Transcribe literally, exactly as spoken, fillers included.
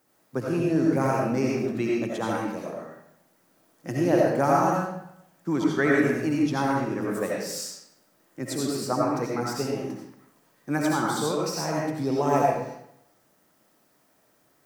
But he knew God had made him to be a giant killer. And he had a God who was greater than any giant he would ever face. And so he says, I'm going to take my stand. And that's why I'm so excited to be alive